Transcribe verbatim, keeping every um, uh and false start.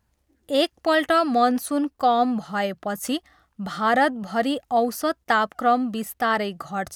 एकपल्ट मनसुन कम भएपछि भारतभरि औसत तापक्रम बिस्तारै घट्छ।